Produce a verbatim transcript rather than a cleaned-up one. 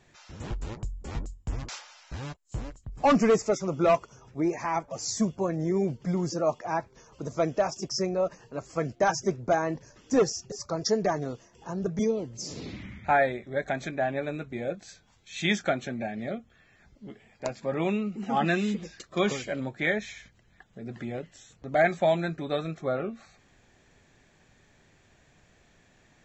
On today's Fresh on the Block, we have a super new blues rock act with a fantastic singer and a fantastic band. This is Kanchan Daniel and the Beards. Hi, we're Kanchan Daniel and the Beards. She's Kanchan Daniel. That's Varun, Anand, Kush and Mukesh. We're the Beards. The band formed in two thousand twelve.